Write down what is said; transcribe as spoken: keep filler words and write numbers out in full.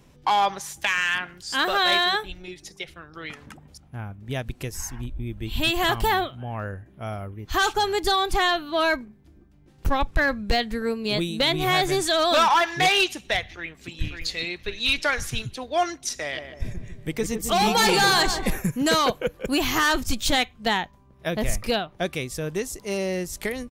armor stands, uh-huh. but they've all been moved to different rooms. Uh, yeah, because we we become hey, how come, more uh, rich. How come we don't have our proper bedroom yet? We, Ben we has his own. Well, I made a bedroom for you two, but you don't seem to want it. Because it's. Oh legal. My gosh! No, we have to check that. Okay. Let's go. Okay, so this is current.